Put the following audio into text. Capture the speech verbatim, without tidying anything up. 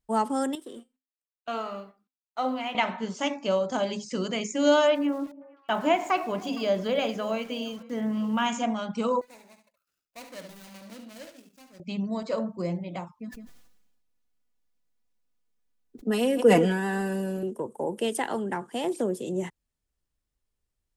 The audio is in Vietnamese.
Phù hợp hơn ấy chị. Ờ, ông hay đọc từ sách, kiểu, thời lịch sử thời xưa ấy, như đọc hết sách của chị ở dưới này rồi thì, ừm, mai xem mà, kiểu, có quyển nào mới mới thì chắc phải tìm mua cho ông quyển để đọc chứ. Mấy quyển, ờ, của cổ kia chắc ông đọc hết rồi chị nhỉ?